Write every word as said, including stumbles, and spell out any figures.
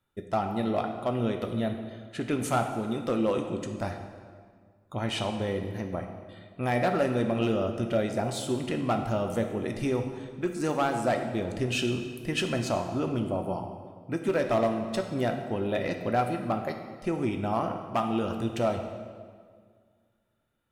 để toàn nhân loại, con người tội nhân, sự trừng phạt của những tội lỗi của chúng ta. Câu hai mươi sáu b đến hai mươi bảy. Ngài đáp lời người bằng lửa từ trời giáng xuống trên bàn thờ về của lễ thiêu. Đức Giê-hô-va dạy biểu thiên sứ, thiên sứ bành xỏ gươm mình vào vỏ. Đức Chúa Trời tỏ lòng chấp nhận của lễ của David bằng cách thiêu hủy nó bằng lửa từ trời.